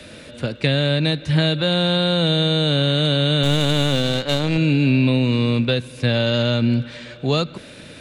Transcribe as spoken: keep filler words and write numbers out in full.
فكانت هباء منبثا.